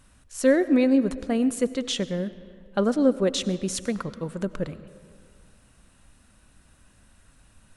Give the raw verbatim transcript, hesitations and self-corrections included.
Serve merely with plain sifted sugar, a little of which may be sprinkled over the pudding.